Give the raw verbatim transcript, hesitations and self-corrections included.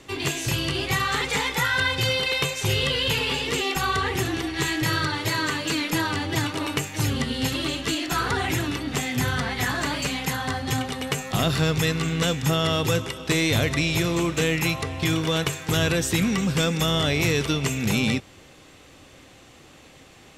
അഹമെന്ന ഭാവത്തെ അടിയോടഴിക്കുവാൻ നരസിംഹമായതും നീ.